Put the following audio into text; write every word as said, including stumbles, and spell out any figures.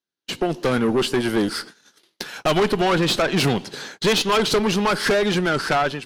Espontâneo, eu gostei de ver isso. É muito bom a gente estar junto. Gente, nós estamos numa série de mensagens